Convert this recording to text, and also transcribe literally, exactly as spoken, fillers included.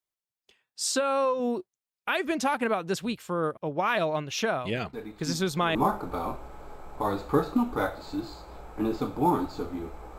So I've been talking about this week for a while on the show. Yeah. Because this was my remark about are his personal practices and his abhorrence of you.